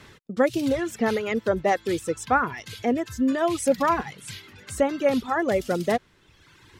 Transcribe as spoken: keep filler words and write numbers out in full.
Breaking news coming in from Bet three sixty-five, and it's no surprise. Same game parlay from Bet.